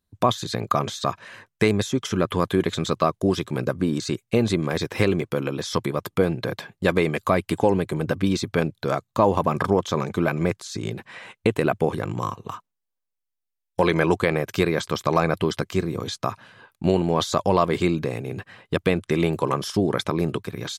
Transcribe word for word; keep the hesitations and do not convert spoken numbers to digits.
Passisen kanssa teimme syksyllä tuhatyhdeksänsataakuusikymmentäviisi ensimmäiset helmipöllölle sopivat pöntöt ja veimme kaikki kolmekymmentäviisi pönttöä Kauhavan Ruotsalan kylän metsiin Etelä-Pohjanmaalla. Olimme lukeneet kirjastosta lainatuista kirjoista, muun muassa Olavi Hildénin ja Pentti Linkolan suuresta lintukirjasta.